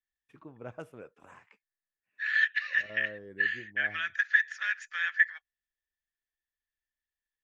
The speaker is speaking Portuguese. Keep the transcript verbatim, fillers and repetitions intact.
Fica o braço, velho. Traca. Ai, ele é demais. É melhor ter feito isso antes, então ia ficar...